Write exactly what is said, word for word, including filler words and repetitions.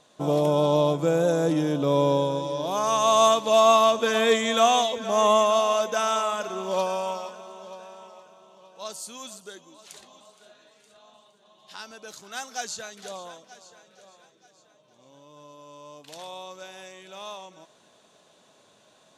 واویلا واویلا مادر وا با سوز بگو همه بخونن قشنگا واویلا